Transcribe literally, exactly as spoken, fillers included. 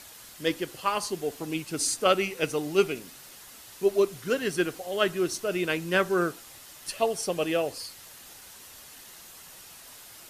make it possible for me to study as a living. But what good is it if all I do is study and I never tell somebody else?